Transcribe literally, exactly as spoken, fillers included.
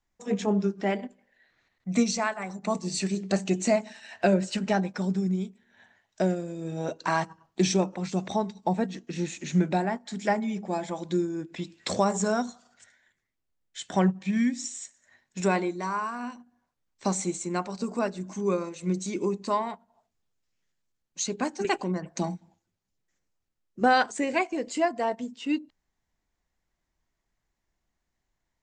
une chambre d'hôtel. Déjà à l'aéroport de Zurich, parce que tu sais, euh, si on regarde les coordonnées, euh, à, je dois, je dois prendre. En fait, je, je- je me balade toute la nuit, quoi. Genre depuis trois heures, je prends le bus, je dois aller là. Enfin, c'est c'est n'importe quoi. Du coup, euh, je me dis autant. Je sais pas, toi, t'as Oui. combien de temps? Ben, c'est vrai que tu as d'habitude